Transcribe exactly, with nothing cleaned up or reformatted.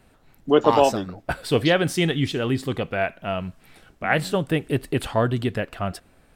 With a awesome. bald eagle. So if you haven't seen it, you should at least look up that. Um, but I just don't think it's it's hard to get that content